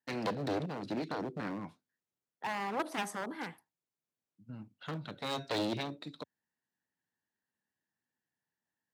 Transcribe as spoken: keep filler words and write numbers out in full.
Ăn đỉnh điểm rồi chị biết là lúc nào hông? À, lúc sáng sớm hả? Ừm, hông, thật ra tùy theo cái c